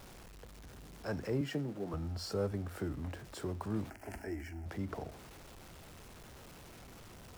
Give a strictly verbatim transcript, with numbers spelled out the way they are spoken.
An Asian woman serving food to a group of Asian people.